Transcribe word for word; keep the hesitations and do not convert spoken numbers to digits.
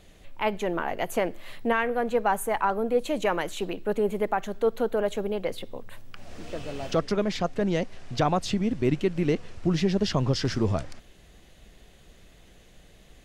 একজন মারা গেছেন। নারায়ণগঞ্জে বাসে আগুন দিয়েছে জামায়াত শিবির। প্রতিনিধিদের পাঠানো তথ্য তোলা ছবি নিয়ে ডেস্ক রিপোর্ট। চট্টগ্রামের সাতকানিয়ায় জামাত শিবির ব্যারিকেড দিলে পুলিশের সাথে সংঘর্ষ শুরু হয়।